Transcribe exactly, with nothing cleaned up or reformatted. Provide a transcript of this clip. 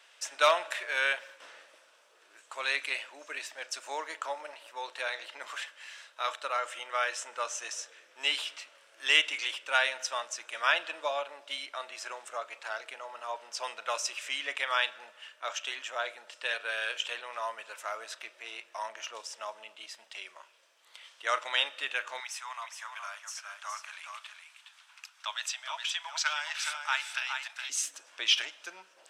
Vielen Dank. Äh, Kollege Huber ist mir zuvor gekommen. Ich wollte eigentlich nur auch darauf hinweisen, dass es nicht lediglich dreiundzwanzig Gemeinden waren, die an dieser Umfrage teilgenommen haben, sondern dass sich viele Gemeinden auch stillschweigend der äh, Stellungnahme der V S G P angeschlossen haben in diesem Thema. Die Argumente der Kommission haben Sie bereits dargelegt. Damit sind wir abstimmungsreif. Eintreten ist bestritten.